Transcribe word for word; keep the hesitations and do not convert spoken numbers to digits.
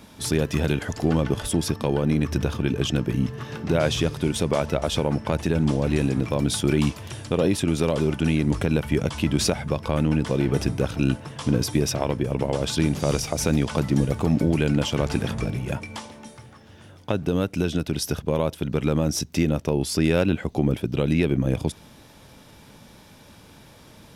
توصياتها للحكومة بخصوص قوانين التدخل الأجنبي. داعش يقتل سبعة عشر مقاتلا مواليا للنظام السوري. رئيس الوزراء الأردني المكلف يؤكد سحب قانون ضريبة الدخل. من اس بي اس عربي أربعة وعشرين فارس حسن يقدم لكم أولى النشرات الإخبارية. قدمت لجنة الاستخبارات في البرلمان ستين توصية للحكومة الفيدرالية بما يخص